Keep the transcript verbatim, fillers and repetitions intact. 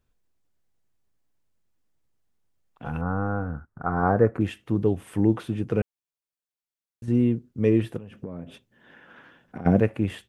Ah, a área que estuda o fluxo de transporte e meios de transporte. A área que